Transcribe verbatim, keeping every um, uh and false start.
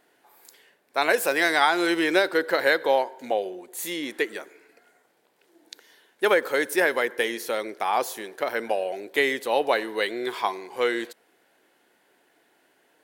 但喺神嘅眼裏邊咧，佢卻係一個無知的人，因為佢只係為地上打算，卻係忘記咗為永恆去。